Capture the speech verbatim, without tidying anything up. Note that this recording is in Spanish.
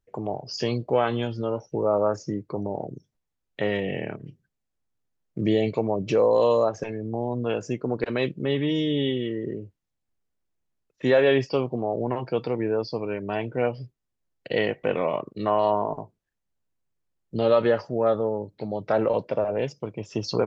como cinco años no lo jugaba así como eh, bien como yo hacia mi mundo y así como que may- maybe sí había visto como uno que otro video sobre Minecraft, eh, pero no, no lo había jugado como tal otra vez porque sí estuve